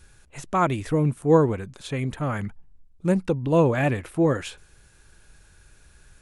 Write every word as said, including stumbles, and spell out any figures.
His body, thrown forward at the same time, lent the blow added force.